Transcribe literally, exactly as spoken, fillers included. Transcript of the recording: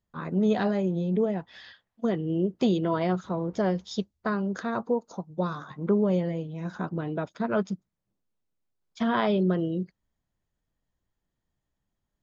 อ่ามีอะไรอย่างนี้ด้วยอ่ะเหมือนตีน้อยอ่ะเขาจะคิดตังค่าพวกของหวานด้วยอะไรอย่างเงี้ยค่ะเหมือนแบบถ้าเราจะใช่มัน